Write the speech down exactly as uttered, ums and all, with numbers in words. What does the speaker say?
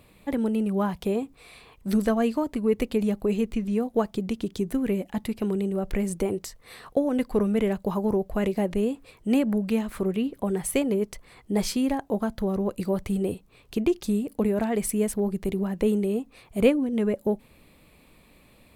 arĩ mũnini wake thutha wa igoti gwĩtĩkĩria kwĩhĩtithio gwa Kindiki Kithure atuĩke mũnini wa president. Ũũ nĩ kũrũmĩrĩra kũhagũrwo kwa Rigathi nĩ mbunge ya bũrũri ona Senate na cira ũgatwarwo igoti-inĩ. Kindiki ũrĩa ũrarĩ C S wa ũgitĩri wa thĩinĩ rĩu nĩwe